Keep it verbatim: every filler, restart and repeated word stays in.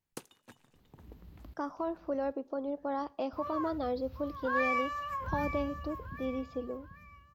কাষৰ ফুলৰ বিপণিৰ পৰা এসোপামান নাৰ্জী ফুল কিনি আনি শৱদেহটোত দি দিছিলোঁ।